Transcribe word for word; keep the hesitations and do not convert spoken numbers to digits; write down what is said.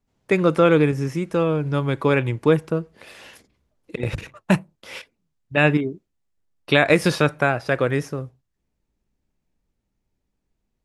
Tengo todo lo que necesito, no me cobran impuestos. eh, nadie. Claro, eso ya está, ya con eso.